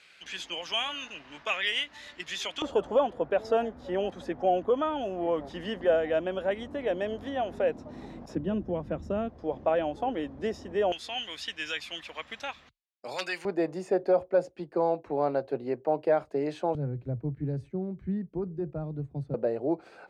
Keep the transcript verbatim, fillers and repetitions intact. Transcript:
qu'on puisse nous rejoindre, nous parler, et puis surtout se retrouver entre personnes qui ont tous ces points en commun ou euh, qui vivent la, la même réalité, la même vie en fait. C'est bien de pouvoir faire ça, de pouvoir parler ensemble et décider ensemble aussi des actions qu'il y aura plus tard. Rendez-vous dès dix-sept heures, place Piquant, pour un atelier pancarte et échange avec la population, puis pot de départ de François Bayrou.